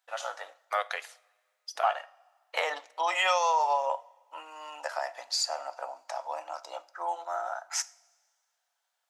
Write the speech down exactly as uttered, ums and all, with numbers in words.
que no es un hotel. Ok, está vale. Bien. El tuyo... Mmm, déjame pensar una pregunta. Bueno, tiene pluma...